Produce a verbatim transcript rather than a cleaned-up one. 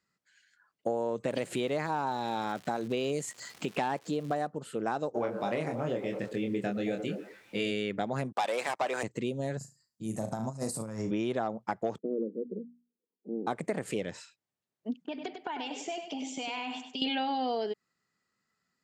¿O te refieres a tal vez que cada quien vaya por su lado o en pareja, ¿no? Ya que te estoy invitando yo a ti. Eh, vamos en pareja, varios streamers y tratamos de sobrevivir a, a costa de los otros. ¿A qué te refieres? ¿Qué te parece que sea estilo